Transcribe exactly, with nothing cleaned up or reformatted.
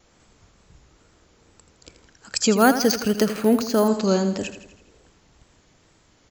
активация скрытых функций outlander